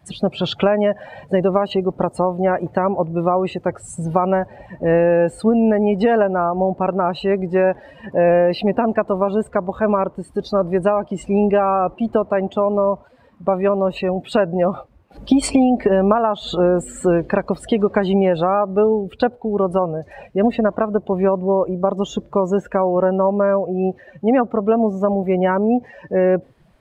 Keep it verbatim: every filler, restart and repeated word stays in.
Charakterystyczne przeszklenie, znajdowała się jego pracownia i tam odbywały się tak zwane e, słynne niedziele na Montparnasse, gdzie e, śmietanka towarzyska, bohema artystyczna odwiedzała Kiesslinga, pito, tańczono, bawiono się przednio. Kießling, malarz z krakowskiego Kazimierza, był w Czepku urodzony. Jemu się naprawdę powiodło i bardzo szybko zyskał renomę i nie miał problemu z zamówieniami.